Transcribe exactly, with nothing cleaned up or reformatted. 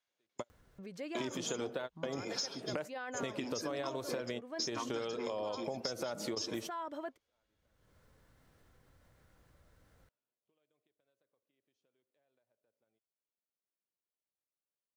Képviselőtársaim, beszélnék itt az ajánlószervényesítésről, a kompenzációs listáról.